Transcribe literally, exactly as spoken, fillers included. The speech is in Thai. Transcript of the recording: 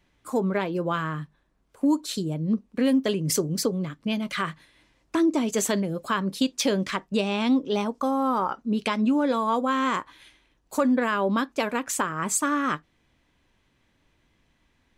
คมรายวาผู้เขียนเรื่องตลิ่งสูงสูงหนักเนี่ยนะคะตั้งใจจะเสนอความคิดเชิงขัดแย้งแล้วก็มีการยั่วล้อว่าคนเรามักจะรักษาซาก